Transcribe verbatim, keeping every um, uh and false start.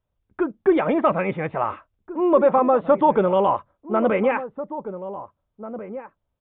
搿搿杨医生啥人寻得去啦？没办法嘛，小周搿能了咯，哪能办呢？小周搿能了咯，哪能办呢？